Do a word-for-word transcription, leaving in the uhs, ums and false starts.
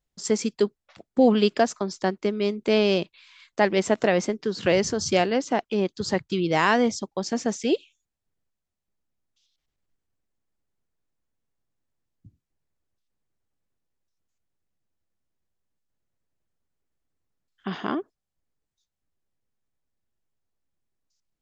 sé si tú publicas constantemente, tal vez a través en tus redes sociales, a- eh, tus actividades o cosas así. Ajá.